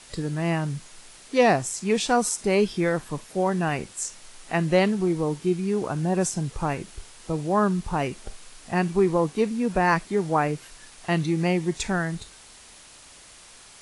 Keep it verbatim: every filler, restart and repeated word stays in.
To the man, "Yes, you shall stay here for four nights, and then we will give you a medicine pipe, the worm pipe, and we will give you back your wife, and you may return